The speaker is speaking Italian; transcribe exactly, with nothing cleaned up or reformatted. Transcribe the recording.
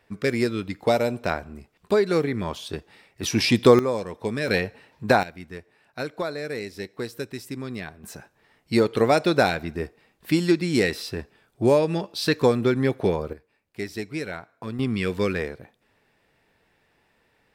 un periodo di quaranta anni. Poi lo rimosse e suscitò loro come re Davide, al quale rese questa testimonianza: io ho trovato Davide, figlio di Jesse, uomo secondo il mio cuore, che eseguirà ogni mio volere.